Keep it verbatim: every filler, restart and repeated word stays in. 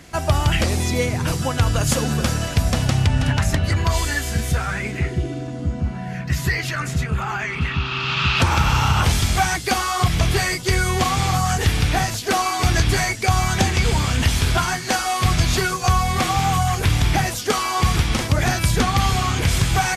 Our heads, yeah, well now that's over. I see your motives inside, decisions to hide. Ah, back off, I'll take you on. Headstrong to take on anyone. I know that you are wrong. Headstrong, we're headstrong. Back